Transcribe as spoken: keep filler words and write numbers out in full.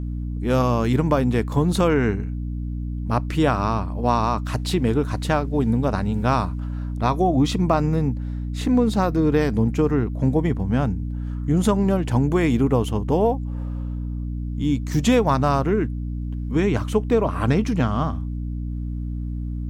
어, 이른바 이제 건설 마피아와 같이 맥을 같이 하고 있는 것 아닌가라고 의심받는 신문사들의 논조를 곰곰이 보면 윤석열 정부에 이르러서도 이 규제 완화를 왜 약속대로 안 해주냐.